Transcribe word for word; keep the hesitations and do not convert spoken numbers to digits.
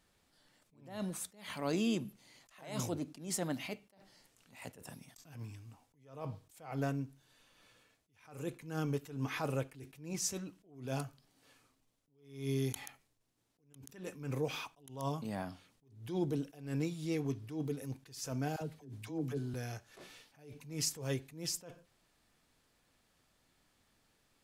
وده مفتاح رهيب هياخد الكنيسة من حتة لحتة تانية. أمين. يا رب فعلا يحركنا مثل ما حرك الكنيسة الأولى ونمتلئ من روح الله yeah. وتدوب الأنانية وتدوب الانقسامات وتدوب هاي كنيسته وهاي كنيستك.